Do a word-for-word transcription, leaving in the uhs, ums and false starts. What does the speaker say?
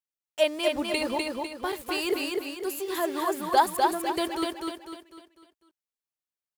ਇੰਨੇ ਬੁੱਢੇ ਹੋ ਪਰ ਫੇਰ ਵੀ ਤੁਸੀਂ ਹਰ ਰੋਜ਼ ਦਸ ਕਿਲੋਮੀਟਰ ਤੁਰ